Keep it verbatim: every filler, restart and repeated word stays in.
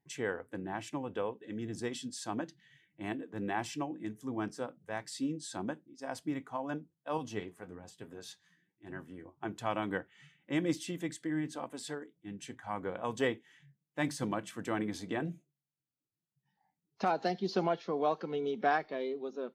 chair of the National Adult Immunization Summit and the National Influenza Vaccine Summit. He's asked me to call him L J for the rest of this interview. I'm Todd Unger, A M A's Chief Experience Officer in Chicago. L J, thanks so much for joining us again. Todd, thank you so much for welcoming me back. I, it was a